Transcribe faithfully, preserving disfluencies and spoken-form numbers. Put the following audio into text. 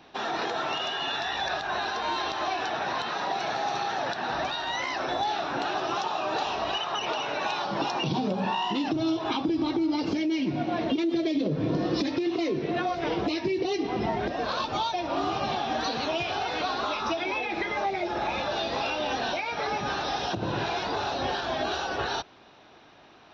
મિત્રો આપણી પાર્ટી વાગશે નહીં, મન કરી દેજો શકીલભાઈ પાર્ટી બંધ.